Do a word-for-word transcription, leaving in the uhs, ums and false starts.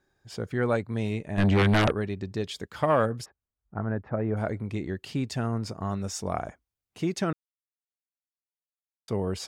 So if you're like me and you're not ready to ditch the carbs, I'm going to tell you how you can get your ketones on the sly. Ketone source